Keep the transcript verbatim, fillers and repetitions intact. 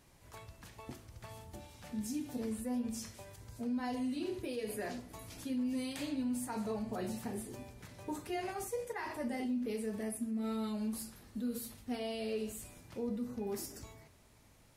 De presente, uma limpeza que nenhum sabão pode fazer. Porque não se trata da limpeza das mãos, dos pés ou do rosto.